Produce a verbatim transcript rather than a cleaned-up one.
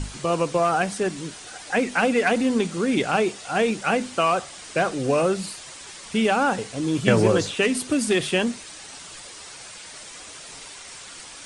blah, blah, blah. I said, I, I, I didn't agree. I, I, I thought that was P I. I mean, he's yeah, in a chase position.